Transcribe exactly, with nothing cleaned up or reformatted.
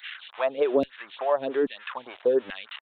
When it was the four hundred twenty-third night,